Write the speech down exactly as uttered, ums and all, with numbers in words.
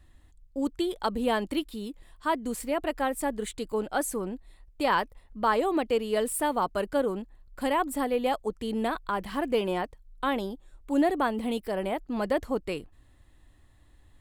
ऊती अभियांत्रिकी हा दुसऱ्या प्रकारचा दृष्टिकोन असून त्यात बायोमटेरियल्सचा वापर करून खराब झालेल्या ऊतींना आधार देण्यात आणि पुनर्बांधणी करण्यात मदत होते.